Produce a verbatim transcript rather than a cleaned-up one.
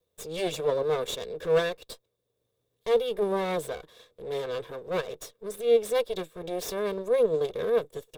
usual emotion, correct? Eddie Garraza, the man on her right, was the executive producer and ringleader of the